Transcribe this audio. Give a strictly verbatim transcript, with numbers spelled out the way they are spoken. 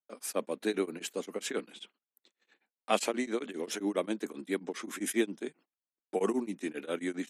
Zapatero en estas ocasiones. Ha salido, llegó seguramente con tiempo suficiente, por un itinerario distinto